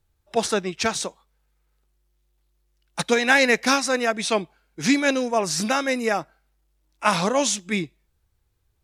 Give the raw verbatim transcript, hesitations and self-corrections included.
v posledných časoch. A to je na iné kázanie, aby som vymenúval znamenia a hrozby